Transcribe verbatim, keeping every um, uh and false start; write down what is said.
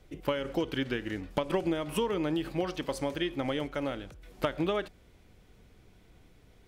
Fireco три дэ Green. Подробные обзоры на них можете посмотреть на моем канале. Так, ну давайте